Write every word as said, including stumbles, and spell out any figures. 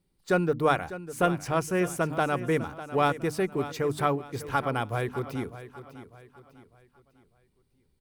चन्दद्वारा सन् छ सय सन्तानब्बेमा वा त्यसैको छेउछाउ स्थापना भएको थियो।